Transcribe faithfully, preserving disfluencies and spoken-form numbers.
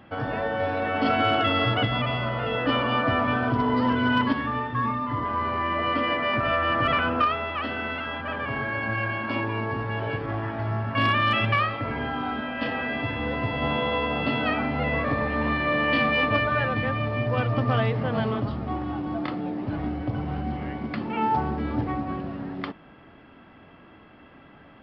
En la noche.